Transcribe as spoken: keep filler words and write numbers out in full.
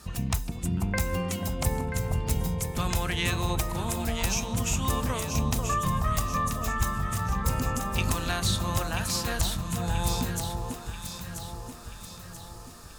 Tu amor llegó con susurros y con las olas se asomó.